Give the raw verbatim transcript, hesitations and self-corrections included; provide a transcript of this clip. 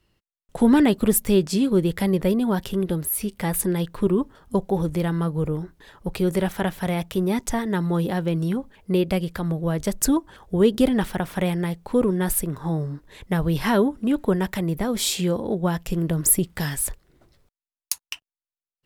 Kuma Naikuru stage guthii kanitha-ini wa Kingdom Seekers Naikuru ukuhuthira maguru ukihuthira barabara ya Kenyatta na Moi Avenue ni ndagika mugwanja tu wingire na barabara ya Nakuru Nursing Home na wi hau ni ukuona kanitha ucio wa Kingdom Seekers.